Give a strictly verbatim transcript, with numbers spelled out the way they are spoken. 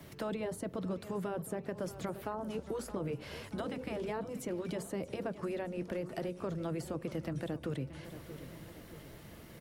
ktorá se подготвуваат за катастрофални услови, додека илјадници луѓе се евакуирани пред рекордно високите температури.